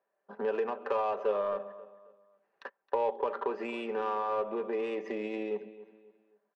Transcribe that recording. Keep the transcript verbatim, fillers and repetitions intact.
Mi alleno a casa, ho qualcosina, due pesi,